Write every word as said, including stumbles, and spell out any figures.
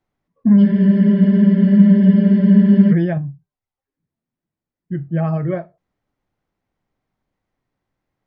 อืมเรียนหยุดยาวด้วย